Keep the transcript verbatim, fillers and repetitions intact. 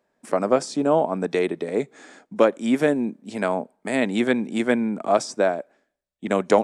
in front of us, you know, on the day to day. But even, you know, man, even even us that, you know, don't